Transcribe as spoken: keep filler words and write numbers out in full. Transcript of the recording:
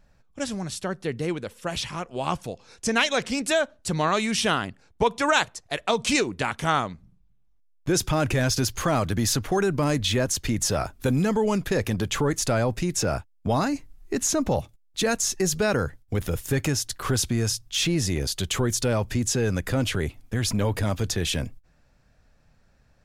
Who doesn't want to start their day with a fresh, hot waffle? Tonight, La Quinta, tomorrow you shine. Book direct at L Q dot com. This podcast is proud to be supported by Jets Pizza, the number one pick in Detroit-style pizza. Why? It's simple. Jets is better. With the thickest, crispiest, cheesiest Detroit-style pizza in the country, there's no competition.